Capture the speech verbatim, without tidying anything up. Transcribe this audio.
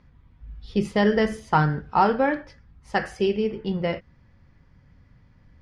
His eldest son, Albert, succeeded in the